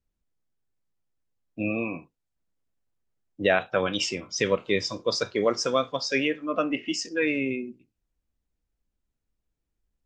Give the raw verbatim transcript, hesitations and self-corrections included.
Mm, ya está buenísimo. Sí, porque son cosas que igual se pueden conseguir no tan difíciles y